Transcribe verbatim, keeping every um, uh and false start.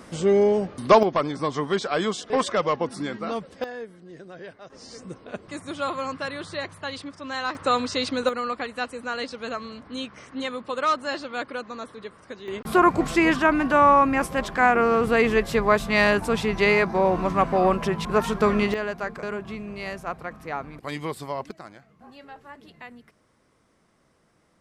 Z domu pan nie zdążył wyjść, a już puszka była podsunięta? No pewnie, no jasne. Jest dużo wolontariuszy, jak staliśmy w tunelach, to musieliśmy dobrą lokalizację znaleźć, żeby tam nikt nie był po drodze, żeby akurat do nas ludzie podchodzili. Co roku przyjeżdżamy do miasteczka rozejrzeć się właśnie, co się dzieje, bo można połączyć zawsze tą niedzielę tak rodzinnie z atrakcjami. Pani wylosowała pytanie? Nie ma wagi ani